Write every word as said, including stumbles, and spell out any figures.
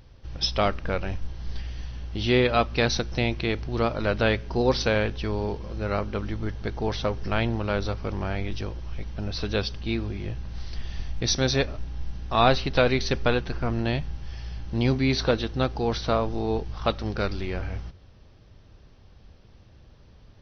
Start कर रहे हैं। ये आप कह सकते हैं कि पूरा अलहदा एक कोर्स है, जो अगर आप डब्ल्यू बिट पे कोर्स आउटलाइन मुलाहिजा फरमाएंगे जो एक मैंने सजेस्ट की हुई है, इसमें से आज की तारीख से पहले तक हमने न्यूबीज का जितना कोर्स था वो ख़त्म कर लिया है।